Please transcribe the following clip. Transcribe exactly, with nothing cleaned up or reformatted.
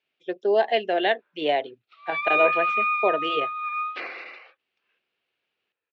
Fluctúa el dólar diario, hasta dos veces por día.